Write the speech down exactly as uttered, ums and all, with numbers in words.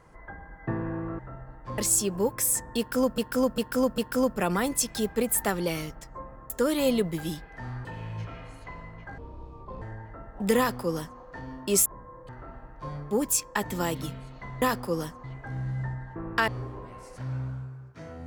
Арси Букс и клуб, и клуб, и клуб, и клуб романтики представляют «История любви». Дракула. Из «Путь отваги». Дракула. А...